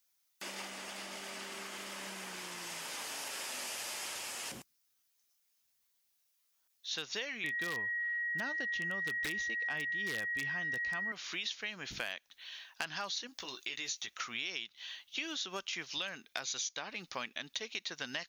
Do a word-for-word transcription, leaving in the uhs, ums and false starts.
So there you go. Now that you know the basic idea behind the camera freeze frame effect and how simple it is to create, use what you've learned as a starting point and take it to the next